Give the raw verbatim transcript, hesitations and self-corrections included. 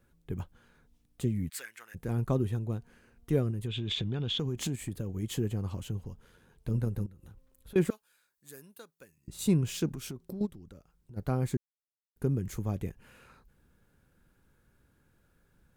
对吧？这与自然状态当然高度相关。第二个呢，就是什么样的社会秩序在维持着这样的好生活，等等等等的。所以说，人的本性是不是孤独的？那当然是根本出发点。